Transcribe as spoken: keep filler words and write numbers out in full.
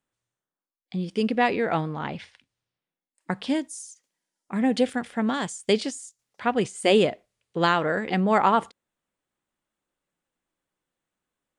and you think about your own life, our kids are no different from us. They just probably say it louder and more often.